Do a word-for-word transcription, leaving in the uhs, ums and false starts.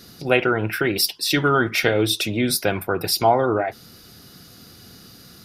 Later increased, Subaru chose to use them for the smaller Wrangler.